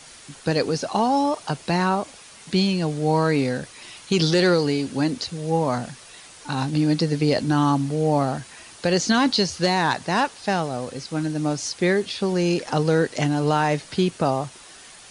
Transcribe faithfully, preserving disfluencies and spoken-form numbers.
but it was all about being a warrior. He literally went to war. Um, he went to the Vietnam War. But it's not just that. That fellow is one of the most spiritually alert and alive people